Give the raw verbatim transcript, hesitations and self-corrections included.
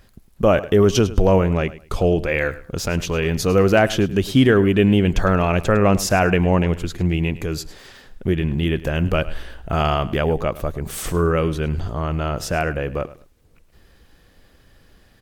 but it was just blowing like cold air essentially. And so there was actually the heater we didn't even turn on. I turned it on Saturday morning, which was convenient because we didn't need it then. But uh, yeah, I woke up fucking frozen on uh, Saturday. But